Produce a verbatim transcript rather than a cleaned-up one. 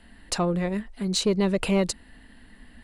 told her, and she had never cared